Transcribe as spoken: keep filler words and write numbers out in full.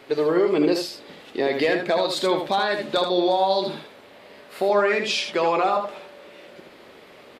to the room, and this, you know, again, pellet stove pipe, double walled, four inch going up.